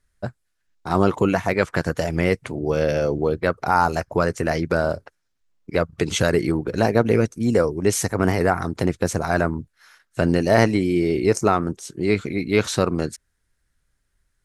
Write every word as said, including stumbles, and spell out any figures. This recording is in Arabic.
عمل كل حاجة في كتدعيمات و... وجاب أعلى كواليتي لعيبة. جاب بن شرقي وج... لا، جاب لعيبة تقيلة، ولسه كمان هيدعم تاني في كأس العالم. فإن الأهلي يطلع من يخ- يخسر من